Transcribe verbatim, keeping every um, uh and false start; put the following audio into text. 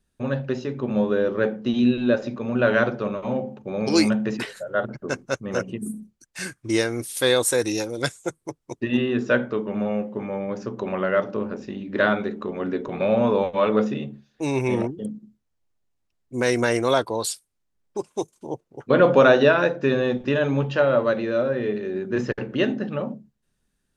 una especie como de reptil, así como un lagarto, ¿no? Como un- Uy, una especie de lagarto, me imagino. bien feo sería, ¿verdad? Sí, exacto, como, como esos como lagartos así grandes, como el de Komodo o algo así, me Ujú, imagino. me imagino la cosa. Bueno, por allá este, tienen mucha variedad de, de serpientes, ¿no?